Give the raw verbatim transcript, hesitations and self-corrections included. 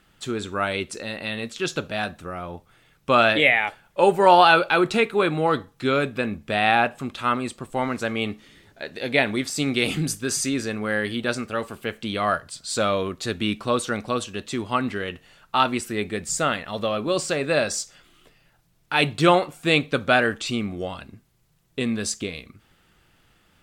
to his right, and, and it's just a bad throw. But yeah. overall, I, I would take away more good than bad from Tommy's performance. I mean, again, we've seen games this season where he doesn't throw for fifty yards. So to be closer and closer to two hundred, obviously a good sign. Although I will say this, I don't think the better team won in this game.